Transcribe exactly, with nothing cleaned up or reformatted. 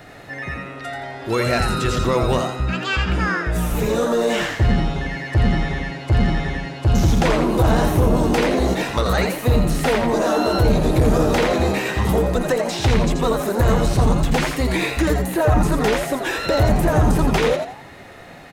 where he has to just grow up. Feel me? Swing by for a minute. My life ain't the same without my baby girl in it. I'm hoping things change, but for now it's all twisted. Good times I miss them, bad times I'm with.